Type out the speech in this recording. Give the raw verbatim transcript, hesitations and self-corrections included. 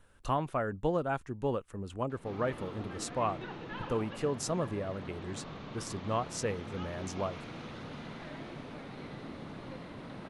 Tom fired bullet after bullet from his wonderful rifle into the spot, but though he killed some of the alligators, this did not save the man's life.